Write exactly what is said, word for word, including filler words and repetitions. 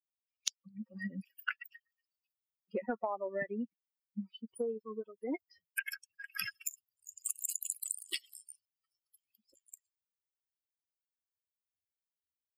I'm going to go ahead and get her bottle ready. And she plays a little bit.